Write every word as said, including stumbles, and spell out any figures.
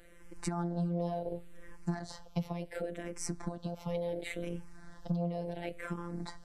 John, you know that if I could, I'd support you financially, and you know that I can't.